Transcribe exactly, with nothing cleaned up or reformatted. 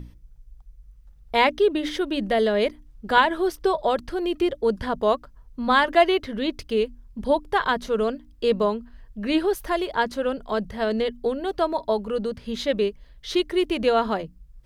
একই বিশ্ববিদ্যালয়ের গার্হস্থ্য অর্থনীতির অধ্যাপক মার্গারেট রিডকে ভোক্তা আচরণ এবং গৃহস্থালি আচরণ অধ্যয়নের অন্যতম অগ্রদূত হিসেবে স্বীকৃতি দেওয়া হয়।